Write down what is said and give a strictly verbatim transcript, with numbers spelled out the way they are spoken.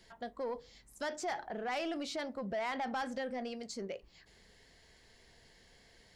స్వచ్ఛ రైలు machine కు brand ambassador గా నియమించింది.